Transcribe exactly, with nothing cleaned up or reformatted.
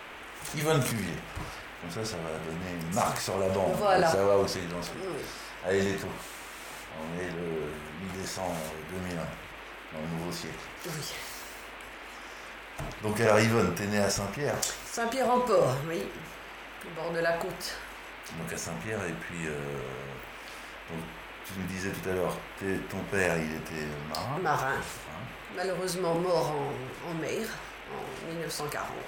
Yvan Cuvier. Comme ça, ça va donner une marque sur la bande. Voilà. Pour savoir où c'est que j'en suis. Oui. Allez, les taux. On est le huit décembre deux mille un, dans le nouveau siècle. Oui. Donc, alors, Yvonne, t'es née à Saint-Pierre. Saint-Pierre-en-Port, oui. Au bord de la côte. Donc, à Saint-Pierre, et puis... Euh, donc, tu nous disais tout à l'heure, ton père, il était marin. Marin. Hein? Malheureusement mort en, en mer, en mille neuf cent quarante.